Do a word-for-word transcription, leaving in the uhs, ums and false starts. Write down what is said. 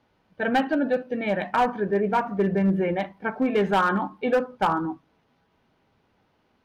Permettono di ottenere altri derivati del benzene tra cui l'esano e l'ottano.